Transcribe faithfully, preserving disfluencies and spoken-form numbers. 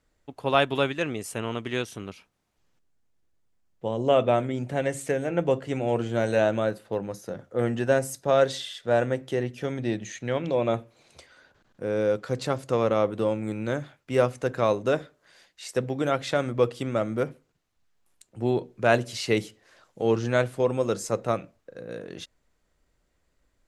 Bu kolay bulabilir miyiz? Sen onu biliyorsundur. Vallahi ben bir internet sitelerine bakayım orijinal Real Madrid forması. Önceden sipariş vermek gerekiyor mu diye düşünüyorum da ona. Ee, kaç hafta var abi doğum gününe? Bir hafta kaldı. İşte bugün akşam bir bakayım ben bir. Bu belki şey orijinal formaları satan